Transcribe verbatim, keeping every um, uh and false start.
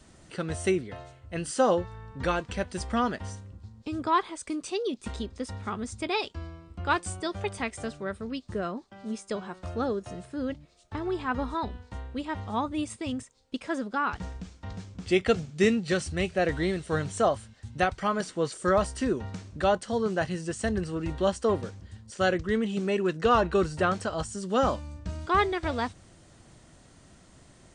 become a savior. And so, God kept his promise. And God has continued to keep this promise today. God still protects us wherever we go. We still have clothes and food, and we have a home. We have all these things because of God. Jacob didn't just make that agreement for himself. That promise was for us too. God told him that his descendants would be blessed over. So that agreement he made with God goes down to us as well. God never left